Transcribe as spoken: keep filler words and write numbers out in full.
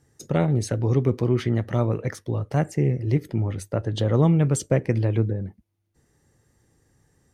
Несправність або грубе порушення правил експлуатації ліфт може стати джерелом небезпеки для людини.